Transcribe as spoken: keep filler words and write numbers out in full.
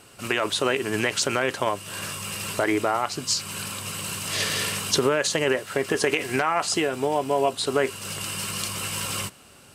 and be obsolete in the next to no time. Bloody bastards. It's the worst thing about printers, they're getting nastier, more and more obsolete.